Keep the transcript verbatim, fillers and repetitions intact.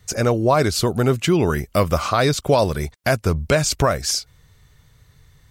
and a wide assortment of jewelry of the highest quality at the best price.